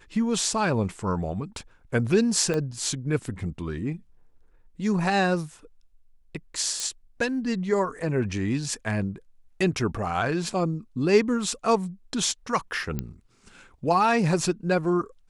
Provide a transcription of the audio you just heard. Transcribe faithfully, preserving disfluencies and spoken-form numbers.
He was silent for a moment, and then said significantly, "You have expended your energies and enterprise on labors of destruction. Why has it never